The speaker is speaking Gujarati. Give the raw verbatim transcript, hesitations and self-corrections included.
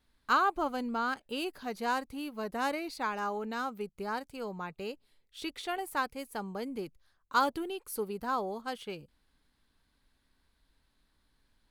આ ભવનમાં એક હજારથી વધારે શાળાઓના વિદ્યાર્થીઓ માટે શિક્ષણ સાથે સંબંધિત આધુનિક સુવિધાઓ હશે.